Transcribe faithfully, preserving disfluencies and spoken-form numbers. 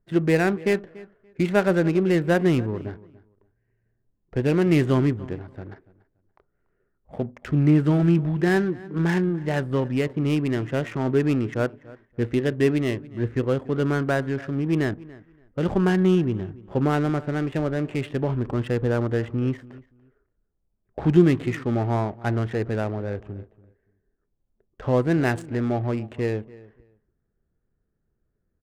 رو برم که هیچ وقت از زندگیم لذت نمیبردم. پدر من نظامی بوده مثلا. خب تو نظامی بودن من جذابیتی نمیبینم. شاید شما ببینی، شاید رفیقت ببینه، رفیقای خود من بعضیاشون میبینن، ولی خب من نمیبینم. خب من الان مثلا میشم آدمی که اشتباه میکنه شاید پدر مادرش نیست. کدومه که شماها الان شاید پدر مادرتونه؟ تازه نسل ماهایی که